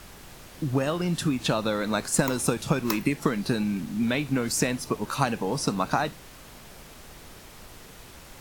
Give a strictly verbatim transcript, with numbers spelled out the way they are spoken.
well into each other and like sounded so totally different and made no sense but were kind of awesome. Like I